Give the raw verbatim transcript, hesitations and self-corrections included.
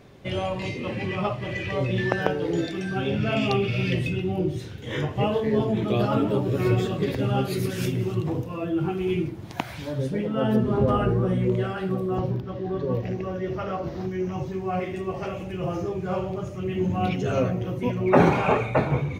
يا متقوا الله حق تقاته ولا تموتن الا وانتم مسلمون. وقال الله تبارك وتعالى في كلام المجيد والفرقان الحميد. بسم الله الرحمن الرحيم. يا ايها الناس اتقوا ربكم الذي خلقكم من نفس واحد وخلق منها زوجها وبث منهما رجالا كثيرا ونساء